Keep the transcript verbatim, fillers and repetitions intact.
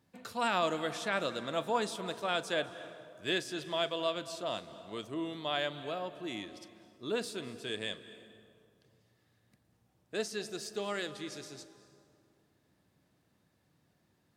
A cloud overshadowed them, and a voice from the cloud said, "This is my beloved Son, with whom I am well pleased. Listen to him." This is the story of Jesus'